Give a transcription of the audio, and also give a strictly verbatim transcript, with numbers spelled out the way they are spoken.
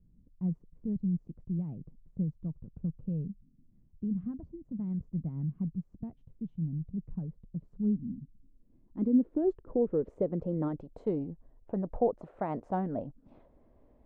As thirteen sixty-eight, says Doctor Cloquet, the inhabitants of Amsterdam had dispatched fishermen to the coast of Sweden, and in the first quarter of seventeen ninety-two, from the ports of France only,